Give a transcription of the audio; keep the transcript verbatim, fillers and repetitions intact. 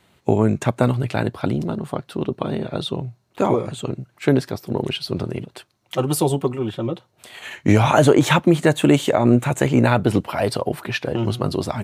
Und habe da noch eine kleine Pralinenmanufaktur dabei. Also, ja, cool. Also ein schönes gastronomisches Unternehmen. Aber du bist auch super glücklich damit? Ja, also ich habe mich natürlich ähm, tatsächlich ein bisschen breiter aufgestellt, mhm. muss man so sagen.